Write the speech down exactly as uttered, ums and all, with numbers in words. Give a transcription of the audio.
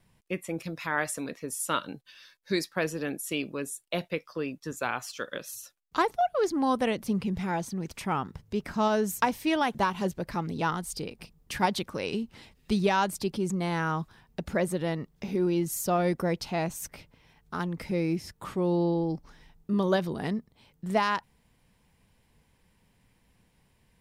it's in comparison with his son, whose presidency was epically disastrous. I thought it was more that it's in comparison with Trump, because I feel like that has become the yardstick. Tragically, the yardstick is now a president who is so grotesque, uncouth, cruel, malevolent that